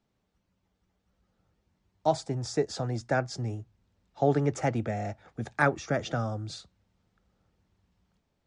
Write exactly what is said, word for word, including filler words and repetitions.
Austin sits on his dad's knee, holding a teddy bear with outstretched arms.